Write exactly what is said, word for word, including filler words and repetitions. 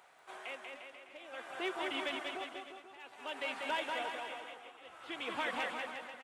And, and, and Taylor, they weren't even, even past Monday's Nitro. Jimmy Hart had